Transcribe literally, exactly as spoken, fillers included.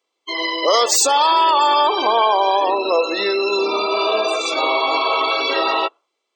a song of you.